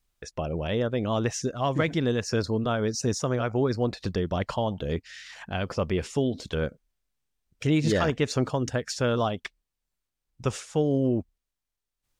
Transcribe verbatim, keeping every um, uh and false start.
by the way. I think our listen, our regular listeners will know it's, it's something I've always wanted to do, but I can't do because uh, I'd be a fool to do it. Can you just yeah. kind of give some context to like the full